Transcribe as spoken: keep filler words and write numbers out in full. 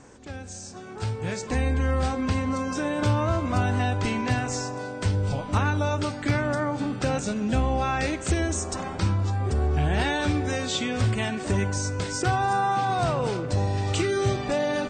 There's danger of me losing all of my happiness, for I love a girl who doesn't know I exist, and this you can fix. So Cupid,